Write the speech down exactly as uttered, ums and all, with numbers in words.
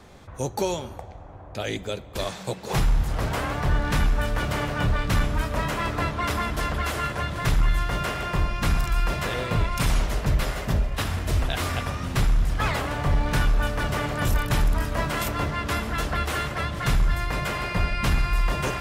हुकुम tiger का हुकुम।